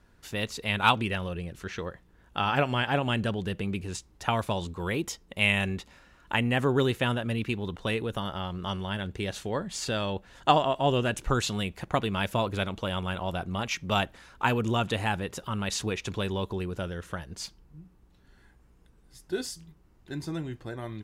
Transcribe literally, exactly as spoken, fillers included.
fit, and I'll be downloading it for sure. Uh, I don't mind. I don't mind double dipping because Towerfall's great, and I never really found that many people to play it with on, um, online on P S four. So, although that's personally probably my fault because I don't play online all that much, but I would love to have it on my Switch to play locally with other friends. Has this been something we've played on